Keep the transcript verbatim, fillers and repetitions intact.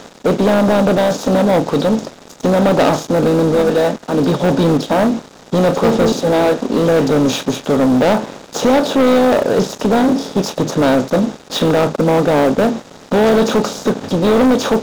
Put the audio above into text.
Ve bir yandan da ben sinema okudum. Sinema da aslında benim böyle hani bir hobimken yine profesyonelle dönüşmüş durumda. Tiyatroya eskiden hiç gitmezdim. Şimdi aklıma o geldi. Bu ara çok sık gidiyorum ve çok